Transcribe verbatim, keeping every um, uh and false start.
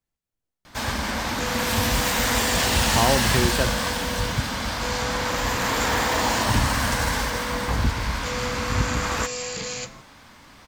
好，我们可以下。